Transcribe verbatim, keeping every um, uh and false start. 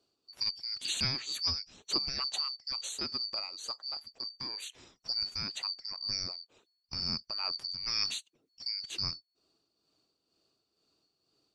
Seriously, to me I'm talking about seven bars like nothing but burst. When you're there talking about me like, uh, but out of the nest.